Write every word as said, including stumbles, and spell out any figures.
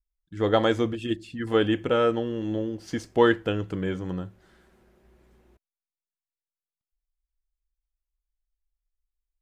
Jogar mais objetivo ali pra não, não se expor tanto mesmo, né?